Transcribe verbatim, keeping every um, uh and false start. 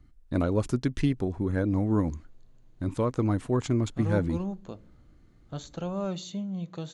and I left it to people who had no room, and thought that my fortune must be heavy. Рок-группа. Острова Осенний